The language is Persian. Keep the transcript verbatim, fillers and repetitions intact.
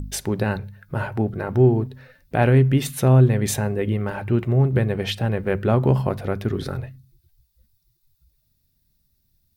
بودن محبوب نبود، برای بیست سال نویسندگی محدود موند به نوشتن وبلاگ و خاطرات روزانه.